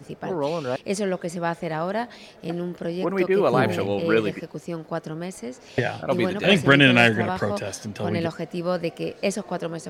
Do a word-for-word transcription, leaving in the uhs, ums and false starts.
Rolling, right? Eso es lo que se va a hacer ahora en un proyecto que tiene eh, really de ejecución cuatro meses. Yeah. Y bueno, I think Brendan and I are going to protest until con el objetivo de que esos cuatro meses